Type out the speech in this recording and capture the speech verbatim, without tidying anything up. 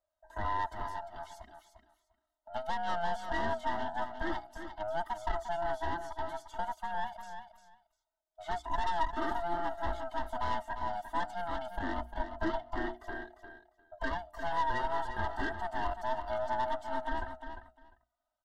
And then your most major and built, and you can start seeing results in just two to three weeks. Just order your early reflection kit today for only fourteen ninety-five at Built dot com. Built clean labels are doctor directed and delivered to your computer.